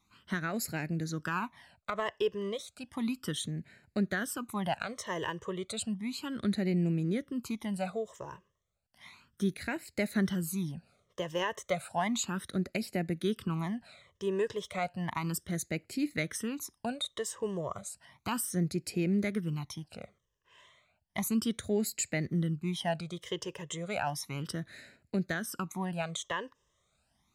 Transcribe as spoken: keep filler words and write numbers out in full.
herausragende sogar, aber eben nicht die politischen. Und das, obwohl der Anteil an politischen Büchern unter den nominierten Titeln sehr hoch war. Die Kraft der Fantasie, der Wert der Freundschaft und echter Begegnungen, die Möglichkeiten eines Perspektivwechsels und des Humors, das sind die Themen der Gewinnertitel. Es sind die trostspendenden Bücher, die die Kritikerjury auswählte. Und das, obwohl Jan Stant